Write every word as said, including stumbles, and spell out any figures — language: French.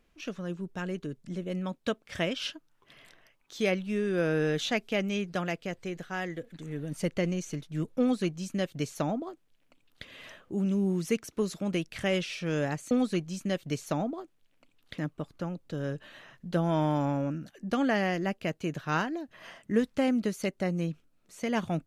Je voudrais vous parler de l'événement Top Crèche, qui a lieu euh, chaque année dans la cathédrale. De, cette année, c'est du onze et dix-neuf décembre, où nous exposerons des crèches à onze et dix-neuf décembre, importante euh, dans, dans la, la cathédrale. Le thème de cette année, c'est la rencontre.